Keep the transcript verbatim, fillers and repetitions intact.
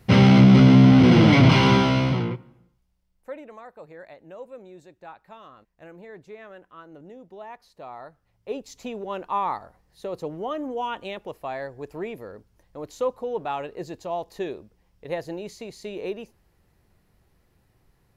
Freddie DeMarco here at Nova Music dot com, and I'm here jamming on the new Blackstar H T one R. So it's a one watt amplifier with reverb, and what's so cool about it is it's all tube. It has an E C C eighty